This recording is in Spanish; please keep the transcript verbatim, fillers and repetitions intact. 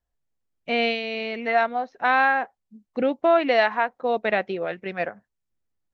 Eh, le damos a grupo y le das a cooperativo, el primero.